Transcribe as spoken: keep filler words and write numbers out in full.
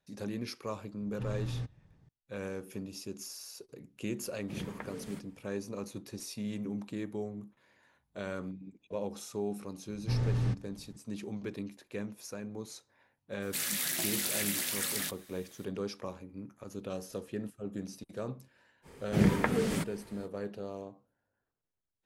italienischsprachigen Bereich äh, finde ich es jetzt, geht es eigentlich noch ganz mit den Preisen, also Tessin, Umgebung, ähm, aber auch so Französisch sprechend, wenn es jetzt nicht unbedingt Genf sein muss, äh, geht es eigentlich noch im Vergleich zu den deutschsprachigen. Also da ist es auf jeden Fall günstiger. Äh, desto mehr weiter.